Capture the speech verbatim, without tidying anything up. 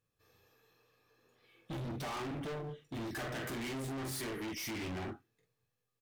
Intanto il cataclisma si avvicina.